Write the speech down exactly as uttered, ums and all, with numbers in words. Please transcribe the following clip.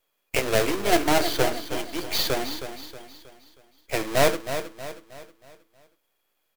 En la línea Mason y Dixon, el norte